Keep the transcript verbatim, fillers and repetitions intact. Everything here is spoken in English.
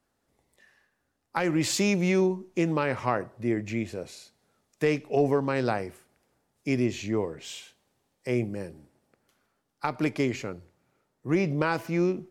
I receive you in my heart, dear Jesus. Take over my life. It is yours. Amen. Application. Read Matthew